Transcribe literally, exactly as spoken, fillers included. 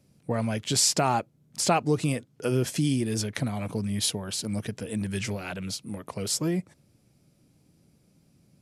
where I'm like, just stop. Stop looking at the feed as a canonical news source and look at the individual atoms more closely.